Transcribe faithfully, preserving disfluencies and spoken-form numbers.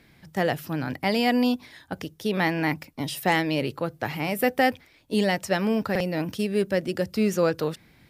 a telefonon elérni, akik kimennek és felmérik ott a helyzetet, illetve munkaidőn kívül pedig a tűzoltós